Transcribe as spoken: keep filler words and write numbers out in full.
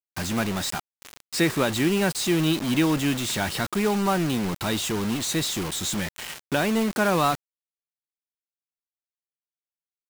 始まりました。政府はじゅうにがつ中に医療従事者ひゃくよんまんにんを対象に接種を進め、来年からは